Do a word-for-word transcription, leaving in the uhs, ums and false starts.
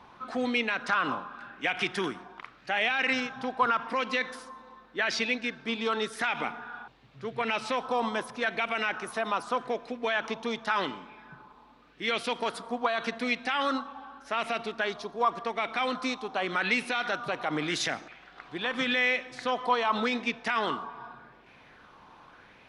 kumi na tano ya Kitui. Tayari tuko na projects ya shilingi bilioni saba. Tuko na soko, mmesikia governor akisema soko kubwa ya Kitui Town. Hiyo soko kubwa ya Kitui Town sasa tutaichukua kutoka county, tutaimaliza na tutakamilisha. Vile vile soko ya Mwingi Town